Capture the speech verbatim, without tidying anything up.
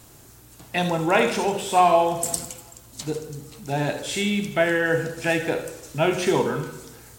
And when Rachel saw that, that she bare Jacob no children,